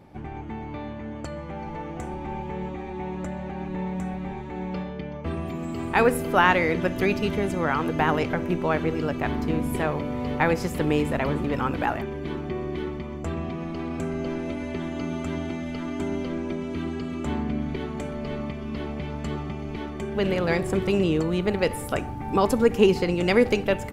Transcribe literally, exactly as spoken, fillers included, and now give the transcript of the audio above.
I was flattered. The three teachers who were on the ballot are people I really look up to, so I was just amazed that I was even on the ballot. When they learn something new, even if it's like multiplication, you never think that's